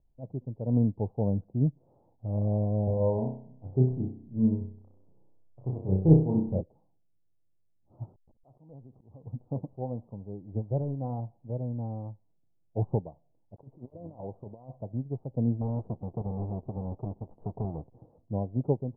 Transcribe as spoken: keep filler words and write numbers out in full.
aký je ten termín po slovensky, uh, aký je policajt. Ako mi jazyku v slovenskom, že, že verejná, verejná osoba. A keď si verejná osoba, tak nikto sa ťa nezná, sa to teda nezná, teda nakráčať čokoľvek. No a vznikol tento